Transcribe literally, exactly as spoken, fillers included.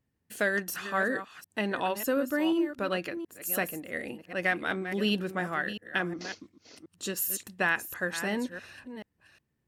thirds heart and also a brain, but like it's secondary. Like I'm, I'm lead with my heart. I'm just that person.